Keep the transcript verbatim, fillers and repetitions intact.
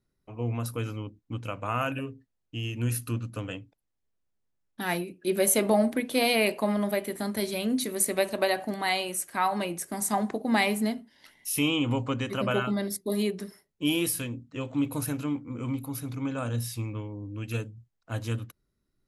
algumas coisas no, no trabalho e no estudo também. Ai, e vai ser bom porque, como não vai ter tanta gente, você vai trabalhar com mais calma e descansar um pouco mais, né? Sim, eu vou poder Fica um pouco trabalhar. menos corrido. Isso, eu me concentro, eu me concentro melhor, assim, no, no dia a dia do trabalho.